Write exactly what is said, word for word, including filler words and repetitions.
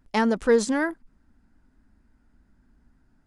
And the prisoner?